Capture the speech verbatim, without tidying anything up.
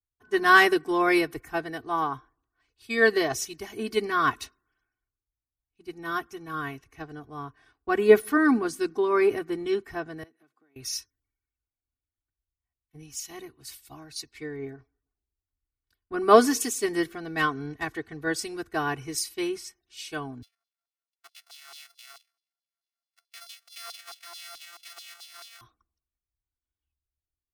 deny the glory of the covenant law. Hear this. He, he did not. He did not deny the covenant law. What he affirmed was the glory of the new covenant of grace. And he said it was far superior. When Moses descended from the mountain after conversing with God, his face shone.